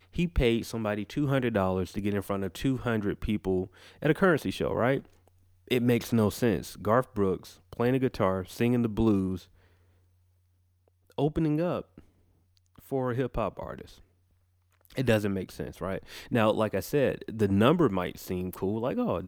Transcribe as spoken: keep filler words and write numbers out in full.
He paid somebody two hundred dollars to get in front of two hundred people at a Currency show, right? It makes no sense. Garth Brooks playing a guitar, singing the blues, opening up for a hip hop artist. It doesn't make sense, right? Now, like I said, the number might seem cool, like, oh,